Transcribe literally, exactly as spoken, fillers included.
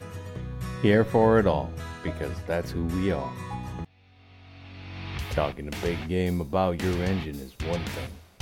Here for it all, because that's who we are. Talking a big game about your engine is one thing,